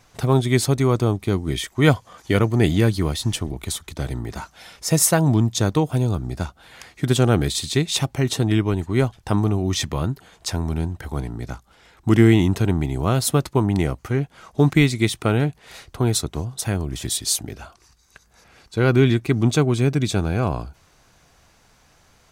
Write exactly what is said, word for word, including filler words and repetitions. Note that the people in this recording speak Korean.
타방지기 서디와도 함께하고 계시고요. 여러분의 이야기와 신청곡 계속 기다립니다. 새싹 문자도 환영합니다. 휴대전화 메시지 샵 팔공공일 번이고요. 단문은 오십 원, 장문은 백 원입니다. 무료인 인터넷 미니와 스마트폰 미니 어플, 홈페이지 게시판을 통해서도 사연 올리실 수 있습니다. 제가 늘 이렇게 문자 고지 해드리잖아요.